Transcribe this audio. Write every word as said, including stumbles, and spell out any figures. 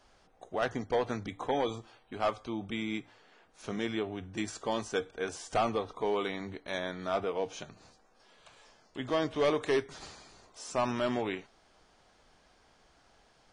quite important because you have to be familiar with this concept as standard calling and other options. We're going to allocate some memory